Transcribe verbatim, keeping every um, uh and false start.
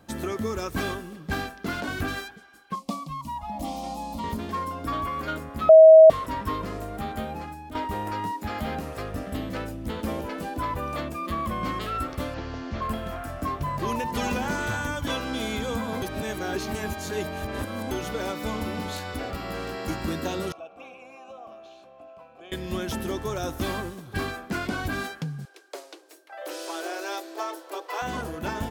nuestro corazón. Une tu labio al mío, me važnevce tus brazos y cuenta los latidos de nuestro corazón.